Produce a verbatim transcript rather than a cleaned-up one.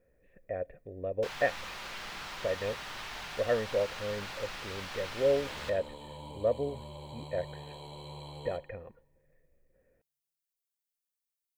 at level X. Side note, we're hiring for all kinds of game dev roles at level E X dot com.